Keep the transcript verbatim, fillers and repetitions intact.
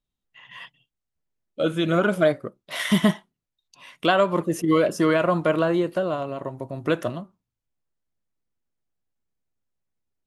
O si no es refresco. Claro, porque si voy, a- si voy a romper la dieta, la, la rompo completo, ¿no?